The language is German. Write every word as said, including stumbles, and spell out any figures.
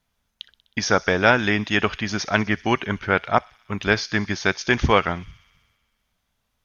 Isabella lehnt jedoch dieses Angebot empört ab und lässt dem Gesetz den Vorrang.